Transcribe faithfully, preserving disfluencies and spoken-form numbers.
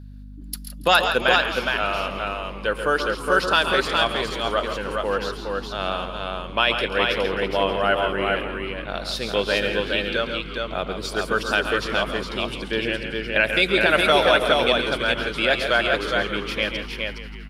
But, but the match, the match um, um, their first, their first time facing off against Corruption, of course. Of course, um, uh, Mike and Rachel with a long rivalry, uh, singles and Geekdom. Uh, but this is their first time facing off against Teams Division, and I think we kind of felt like coming into this match that the X Factor was going to be a chance.